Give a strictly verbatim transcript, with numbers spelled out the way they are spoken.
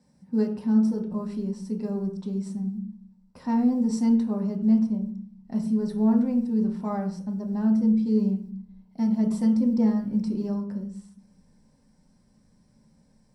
who had counseled Orpheus to go with Jason. Chiron the centaur had met him as he was wandering through the forest on the mountain Pelion, and had sent him down into Iolcus.